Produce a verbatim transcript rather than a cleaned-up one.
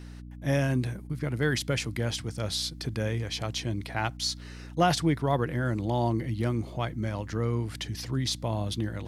And we've got a very special guest with us today, Sha-Chin Capps. Last week, Robert Aaron Long, a young white male, drove to three spas near